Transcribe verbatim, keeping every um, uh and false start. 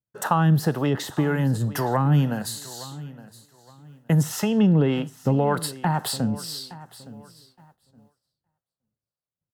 times that we experience dryness and seemingly the Lord's absence.